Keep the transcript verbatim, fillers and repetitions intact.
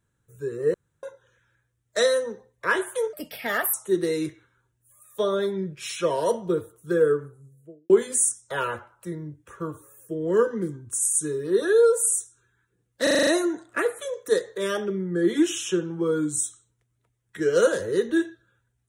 this. And I think the cast did a fine job with their voice acting performances. And I think the animation was good.